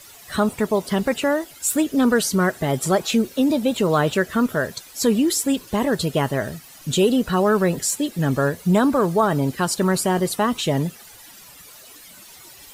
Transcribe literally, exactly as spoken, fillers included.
Comfortable temperature? Sleep Number smart beds let you individualize your comfort, so you sleep better together. J D Power ranks Sleep Number number one in customer satisfaction